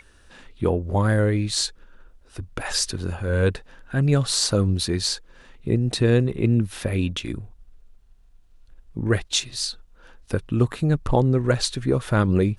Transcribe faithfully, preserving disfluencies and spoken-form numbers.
your Wiries, the best of the herd, and your Soameses in turn invade you. Wretches, that looking upon the rest of your family